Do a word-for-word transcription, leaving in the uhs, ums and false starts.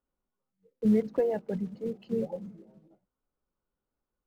imitwe ya politiki